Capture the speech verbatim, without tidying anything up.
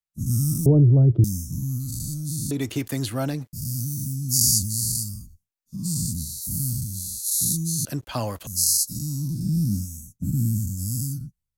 One's like it. To keep things running. And powerful.